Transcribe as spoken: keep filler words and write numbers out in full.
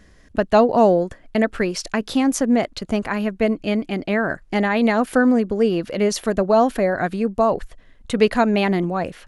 But though old and a priest, I can submit to think I have been in an error, and I now firmly believe it is for the welfare of you both to become man and wife.